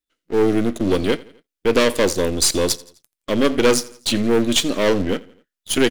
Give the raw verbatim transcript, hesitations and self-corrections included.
o ürünü kullanıyor ve daha fazla alması lazım. Ama biraz cimri olduğu için almıyor. Sürekli